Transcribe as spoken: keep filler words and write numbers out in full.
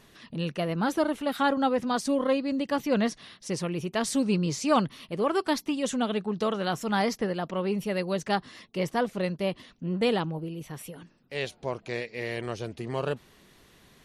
en el que además de reflejar una vez más sus reivindicaciones, se solicita su dimisión. Eduardo Castillo es un agricultor de la zona este de la provincia de Huesca que está al frente de la movilización. Es porque eh, nos sentimos